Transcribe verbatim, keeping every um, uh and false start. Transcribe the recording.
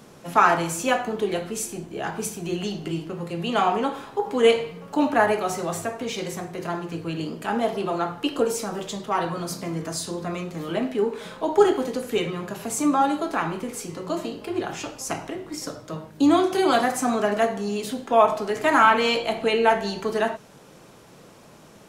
fare sia appunto gli acquisti, acquisti dei libri proprio che vi nomino, oppure comprare cose vostre a piacere sempre tramite quei link. A me arriva una piccolissima percentuale, voi non spendete assolutamente nulla in più, oppure potete offrirmi un caffè simbolico tramite il sito Ko-fi che vi lascio sempre qui sotto. Inoltre una terza modalità di supporto del canale è quella di poter